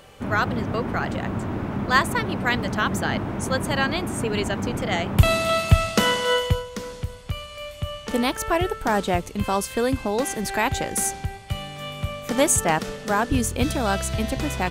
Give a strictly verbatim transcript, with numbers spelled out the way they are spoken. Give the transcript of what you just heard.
Rob and his boat project. Last time he primed the topside, so let's head on in to see what he's up to today. The next part of the project involves filling holes and scratches. For this step, Rob used Interlux Interprotect